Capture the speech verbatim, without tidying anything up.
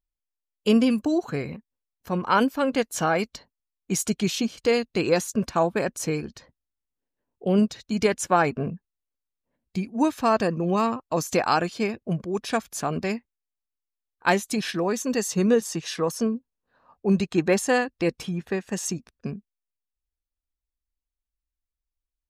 In dem Buche Vom Anfang der Zeit ist die Geschichte der ersten Taube erzählt und die der zweiten. Die Urvater Noah aus der Arche um Botschaft sandte, als die Schleusen des Himmels sich schlossen und die Gewässer der Tiefe versiegten.